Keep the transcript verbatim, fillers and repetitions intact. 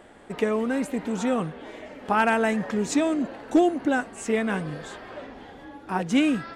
Que una institución para la inclusión cumpla cien años. Allí